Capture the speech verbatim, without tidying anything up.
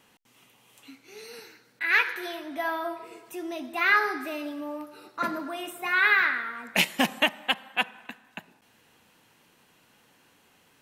I can't go to McDonald's anymore on the west side.